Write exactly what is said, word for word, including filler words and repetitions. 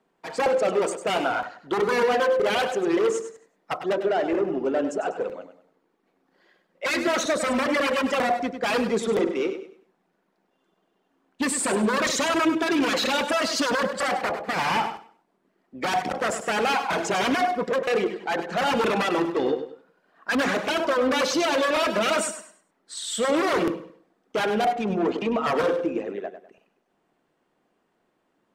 प्रचार चालू असताना दुर्दैवाने त्याच वेळेस आपल्याकडे आलेलं मुघलांचं आक्रमण. एक गोष्ट संभाजीराजांच्या बाबतीत कायम दिसून येते की संघर्षानंतर यशाचा शेवटचा टप्पा गाठत असताना अचानक कुठेतरी अडथळा निर्माण होतो आणि हातातोंडाशी आलेला घास सोडून त्यांना ती मोहीम आवर्ती घ्यावी लागते.